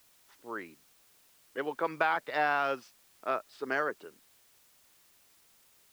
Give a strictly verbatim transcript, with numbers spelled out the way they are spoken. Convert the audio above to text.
freed. They will come back as uh, Samaritans.